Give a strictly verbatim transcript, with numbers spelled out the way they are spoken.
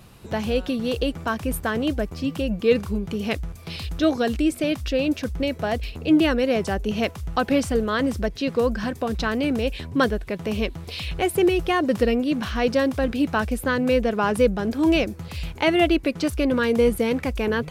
होता है कि ये एक पाकिस्तानी बच्ची के गिर्द घूमती है जो गलती से ट्रेन छूटने पर इंडिया में रह जाती है और फिर सलमान इस बच्ची को घर पहुंचाने में मदद करते हैं। ऐसे में क्या बजरंगी भाईजान पर भी पाकिस्तान में दरवाजे बंद होंगे? एवरेडी पिक्चर्स के नुमाइंदे जैन का कहना था